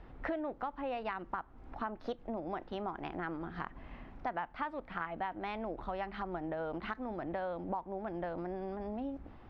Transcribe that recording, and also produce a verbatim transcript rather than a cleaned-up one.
คือหนูก็พยายามปรับความคิดหนูเหมือนที่หมอแนะนำอะค่ะแต่แบบถ้าสุดท้ายแบบแม่หนูเขายังทำเหมือนเดิมทักหนูเหมือนเดิมบอกหนูเหมือนเดิมมันมันไม่